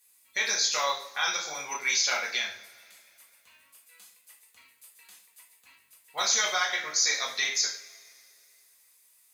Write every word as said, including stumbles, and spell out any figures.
Hit install and the phone would restart again. Once you are back, it would say update successful.